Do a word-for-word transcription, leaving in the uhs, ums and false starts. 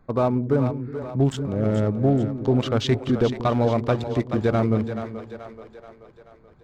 адамдын бул бул кылмышка шектүү деп кармалган Тажикбек жарандын